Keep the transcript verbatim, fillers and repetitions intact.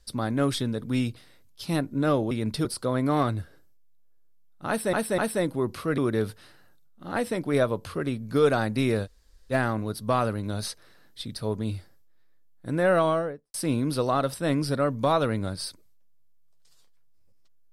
It's my notion that we can't know until what's going on. I think, I think, I think we're pretty intuitive. I think we have a pretty good idea down what's bothering us, she told me. And there are, it seems, a lot of things that are bothering us.